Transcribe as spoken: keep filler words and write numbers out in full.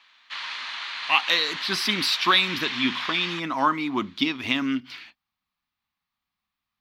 Uh, it just seems strange that the Ukrainian army would give him